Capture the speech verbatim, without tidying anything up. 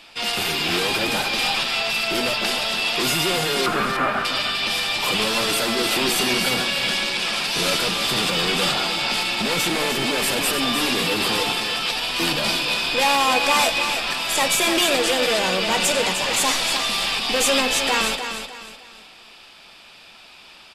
了解だ。今位置情報を送った。このままウサギを救出に向かう。分かってるだろうが、もしもの時は作戦 B の変更。いいな。了解。作戦 B の準備はバッチリだからさ。無事の帰還